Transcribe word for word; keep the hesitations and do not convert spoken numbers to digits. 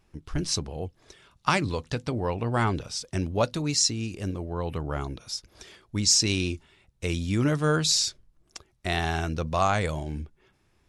principle, I looked at the world around us. And what do we see in the world around us? We see a universe and the biome